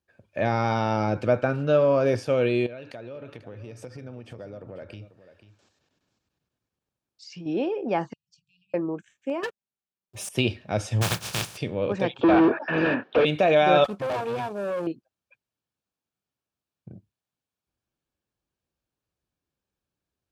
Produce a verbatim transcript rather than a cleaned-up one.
Ah, tratando de sobrevivir al calor, que pues ya está haciendo mucho calor por aquí. Sí, ¿y hace en Murcia? Sí, hace muchísimo, Pues aquí treinta treinta yo grados aquí por todavía aquí. voy